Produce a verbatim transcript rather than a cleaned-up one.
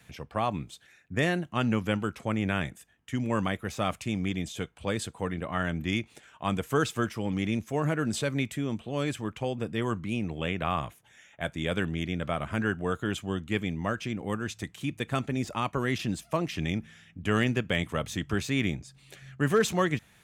problems. Then on November twenty-ninth, two more Microsoft team meetings took place, according to R M D. On the first virtual meeting, four hundred seventy-two employees were told that they were being laid off. At the other meeting, about one hundred workers were giving marching orders to keep the company's operations functioning during the bankruptcy proceedings. Reverse mortgage